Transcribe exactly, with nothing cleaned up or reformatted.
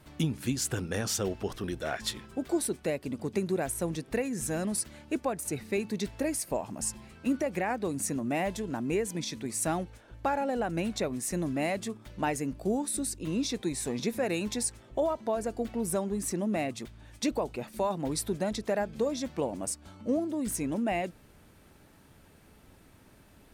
Invista nessa oportunidade. O curso técnico tem duração de três anos e pode ser feito de três formas: integrado ao ensino médio na mesma instituição, paralelamente ao ensino médio, mas em cursos e instituições diferentes, ou após a conclusão do ensino médio. De qualquer forma, o estudante terá dois diplomas, um do ensino médio